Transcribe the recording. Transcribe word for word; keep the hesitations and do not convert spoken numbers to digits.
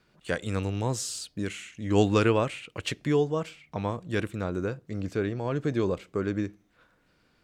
Ya inanılmaz bir yolları var. Açık bir yol var ama yarı finalde de İngiltere'yi mağlup ediyorlar. Böyle bir